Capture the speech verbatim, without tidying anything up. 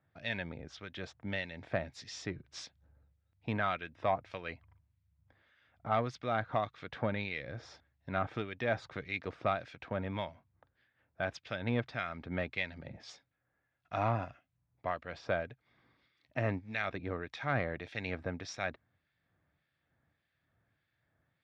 enemies were just men in fancy suits. He nodded thoughtfully. I was Black Hawk for twenty years, and I flew a desk for Eagle Flight for twenty more. That's plenty of time to make enemies. Ah, Barbara said. And now that you're retired, if any of them decide...